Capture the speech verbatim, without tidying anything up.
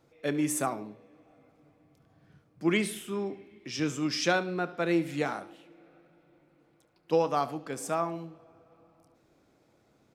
a missão. Por isso, Jesus chama para enviar toda a vocação